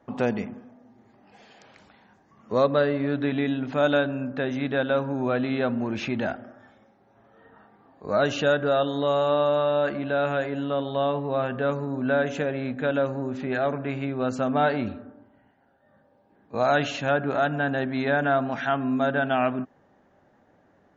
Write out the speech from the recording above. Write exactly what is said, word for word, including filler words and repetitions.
مهتد ومن يضلل فلن تجد له وليا مرشدا وأشهد أن لا إله إلا الله وحده لا شريك له في أرضه وسمائه وأشهد أن نبينا محمدا عبده